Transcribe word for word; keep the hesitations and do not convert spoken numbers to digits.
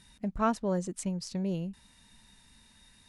impossible as it seems to me.